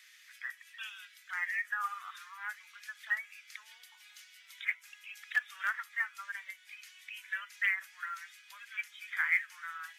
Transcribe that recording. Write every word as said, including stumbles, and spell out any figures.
कारण हा रोग असा आहे की तो म्हणजे इतक्या जोरात आपल्या अंगावर आलाय ते ती लस तयार होणार, मग त्याची ट्रायल होणार,